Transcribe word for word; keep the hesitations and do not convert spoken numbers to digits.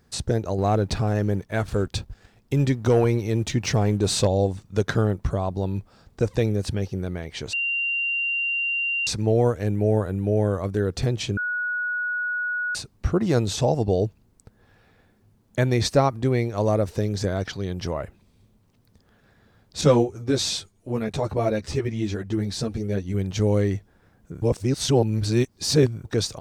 spent a lot of time and effort into going into trying to solve the current problem, the thing that's making them anxious. More and more and more of their attention is pretty unsolvable, and they stop doing a lot of things they actually enjoy. So this, when I talk about activities or doing something that you enjoy, what feels so focused